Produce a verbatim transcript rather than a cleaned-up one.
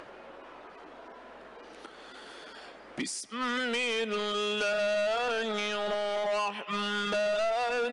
بسم الله الرحمن